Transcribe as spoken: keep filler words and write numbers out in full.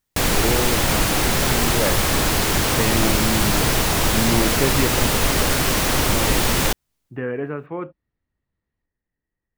Eh, no sé si de pronto de ver esas fotos